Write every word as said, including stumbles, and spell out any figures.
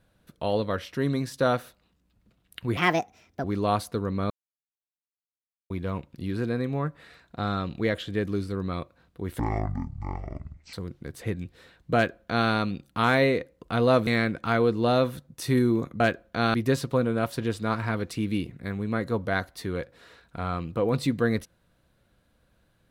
all of our streaming stuff. We have it, but we lost the remote. We don't use it anymore. Um, we actually did lose the remote, but we found it now, so it's hidden. But um, I I love, and I would love to, but uh, be disciplined enough to just not have a T V, and we might go back to it. Um, but once you bring it,